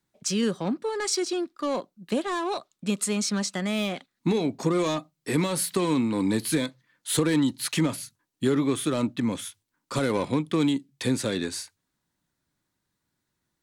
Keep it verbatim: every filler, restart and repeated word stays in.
自由奔放な主人公ベラを熱演しましたね。もうこれはエマ・ストーンの熱演、それにつきます。ヨルゴス・ランティモス、彼は本当に天才です。